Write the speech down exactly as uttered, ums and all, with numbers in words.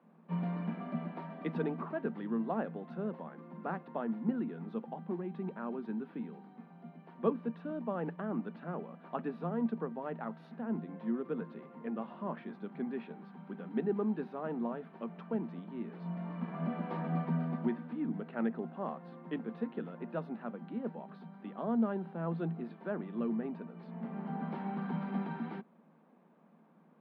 It's an incredibly reliable turbine, backed by millions of operating hours in the field. Both the turbine and the tower are designed to provide outstanding durability in the harshest of conditions, with a minimum design life of twenty years. With few mechanical parts, in particular it doesn't have a gearbox, the R nine thousand is very low maintenance.